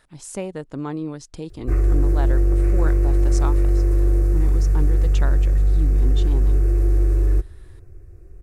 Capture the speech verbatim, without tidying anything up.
I say that the money was taken from the letter before it left this office, when it was under the charge of you and Channing.